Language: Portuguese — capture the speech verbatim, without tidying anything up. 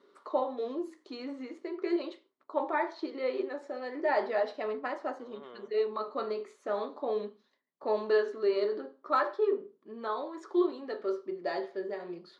comuns que existem, porque a gente compartilha aí nacionalidade. Eu acho que é muito mais fácil a gente uhum. fazer uma conexão com, com o brasileiro. Do, claro que não excluindo a possibilidade de fazer amigos